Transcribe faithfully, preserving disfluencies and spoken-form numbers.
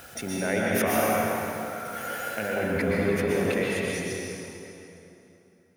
nineteen ninety-five, and I would go to different locations.